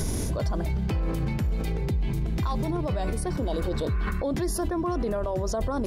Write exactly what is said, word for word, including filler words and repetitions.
কথা নাই আপোনাৰ বাবে আহিছে সোণালী সুযোগ ঊনত্ৰিশ ছেপ্টেম্বৰত দিনৰ ন বজাৰ পৰা